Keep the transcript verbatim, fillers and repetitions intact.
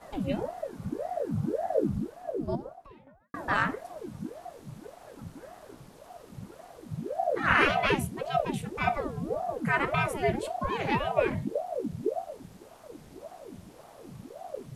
Tá. Ah, mas podia ter chutado um cara brasileiro tipo ele, né?